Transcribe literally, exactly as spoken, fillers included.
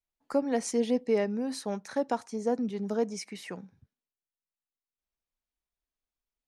comme la C G P M E sont très partisanes d'une vraie discussion.